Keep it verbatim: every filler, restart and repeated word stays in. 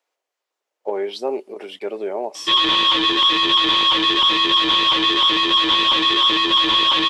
O yüzden rüzgarı duyamaz.